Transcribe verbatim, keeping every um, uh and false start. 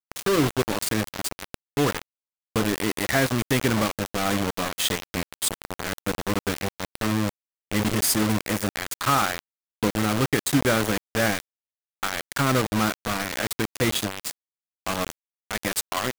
really good about San Francisco for it, but it, it, it has me thinking about the value about Shea Gilgeous. I put a little bit in my career. Maybe his ceiling isn't as high, but when I look at two guys like that, I kind of my my expectations, uh, I guess, are